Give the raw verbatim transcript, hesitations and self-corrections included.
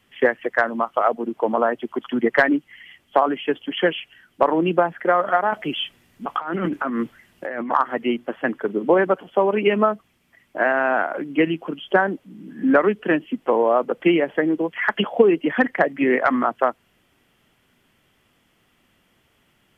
سیاسەکان و مافە ئابوور و کۆمەڵایەتی کولتوریەکانی ساڵی شەست و شەش بەڕوونی باسکراوە عێراقیش بە قانون ئەم معاهدەی پەسەند کردو. بۆیە بە تەسەوڕی ئێمە گەلی کوردستان لە ڕووی پرەنسیپەوە بە پێی یاسای نێودەوڵەتی حەقی خۆیەتی هەر کات بیرێ ئەم مافە